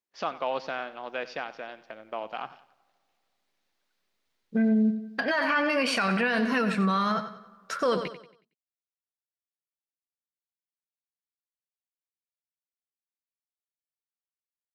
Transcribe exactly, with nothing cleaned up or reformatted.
上高山，然后再下山才能到达。嗯，那它那个小镇它有什么特别？